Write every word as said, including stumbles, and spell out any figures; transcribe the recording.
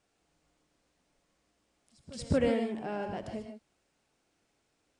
Just put in uh, that type.